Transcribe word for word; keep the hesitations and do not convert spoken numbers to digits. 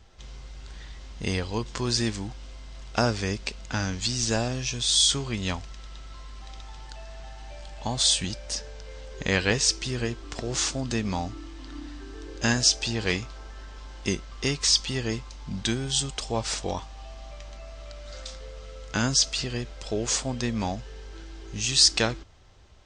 et reposez-vous avec un visage souriant. Ensuite, respirez profondément, inspirez et expirez deux ou trois fois. Inspirez profondément jusqu'à